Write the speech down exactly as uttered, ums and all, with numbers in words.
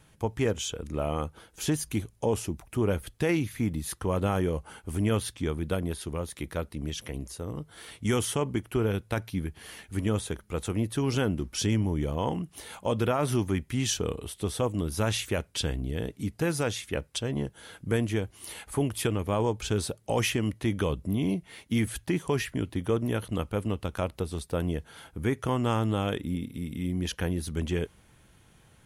Po pierwsze, dla wszystkich osób, które w tej chwili składają wnioski o wydanie Suwałkiej Karty Mieszkańca i osoby, które taki wniosek pracownicy urzędu przyjmują, od razu wypiszą stosowne zaświadczenie i te zaświadczenie będzie funkcjonowało przez osiem tygodni i w tych ośmiu tygodniach na pewno ta karta zostanie wykonana i, i, i mieszkaniec będzie